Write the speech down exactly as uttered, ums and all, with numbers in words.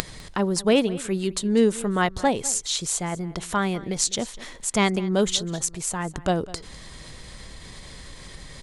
"I was waiting for you to move from my place," she said in defiant mischief, standing motionless beside the boat.